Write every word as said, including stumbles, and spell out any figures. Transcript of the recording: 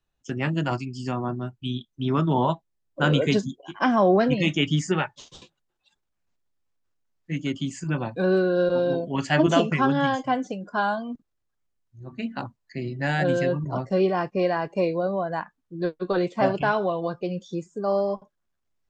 怎样个脑筋急转弯吗？你你问我哦，那你呃，就可以提，啊，我问你，你可以给提示吗？可以给提示的吧？我我呃，我猜不看到，可以情况啊，问提示。看情况，OK，好，可以，那你先呃，哦，问我。可以啦，可以啦，可以问我啦。如如果你猜不 OK，到我，我给你提示喽。